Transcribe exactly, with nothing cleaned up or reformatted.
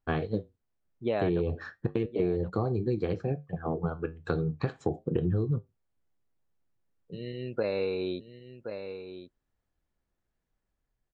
phải thôi. Dạ Thì đúng. theo em thì có những cái giải pháp nào mà mình cần khắc phục và định hướng không? Ừm, về về